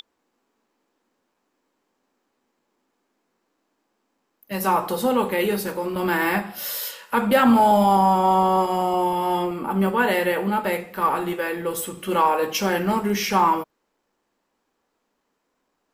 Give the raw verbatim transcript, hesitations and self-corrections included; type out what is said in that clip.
Esatto, solo che io secondo me abbiamo, a mio parere, una pecca a livello strutturale, cioè non riusciamo